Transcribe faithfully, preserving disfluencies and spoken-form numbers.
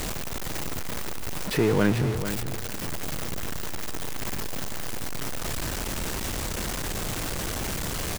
Sí, buenísimo, buenísimo.